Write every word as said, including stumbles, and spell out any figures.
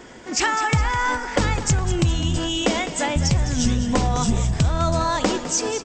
超人海中你也在沉默，和我一起。